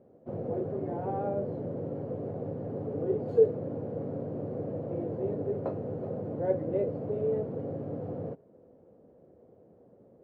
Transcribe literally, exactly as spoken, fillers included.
Wait for your eyes. Release it. Hands empty. Grab your next pin.